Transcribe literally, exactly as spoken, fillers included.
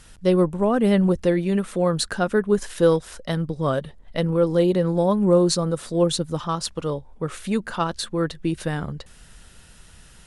They were brought in with their uniforms covered with filth and blood, and were laid in long rows on the floors of the hospital, where few cots were to be found.